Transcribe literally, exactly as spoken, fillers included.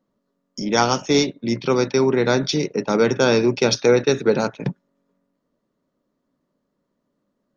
Iragazi litro bete ur erantsi eta bertan eduki astebetez beratzen.